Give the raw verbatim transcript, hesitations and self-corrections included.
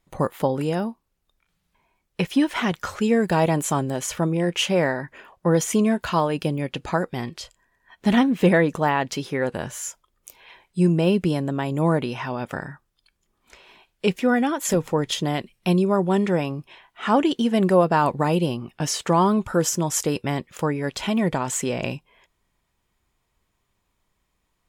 portfolio? If you have had clear guidance on this from your chair or a senior colleague in your department, then I'm very glad to hear this. You may be in the minority, however. If you are not so fortunate and you are wondering how to even go about writing a strong personal statement for your tenure dossier,